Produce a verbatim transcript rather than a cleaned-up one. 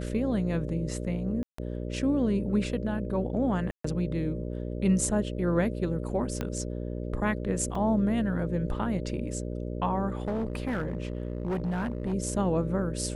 feeling of these things, surely we should not go on as we do in such irregular courses, practice all manner of impieties. Our whole carriage would not be so averse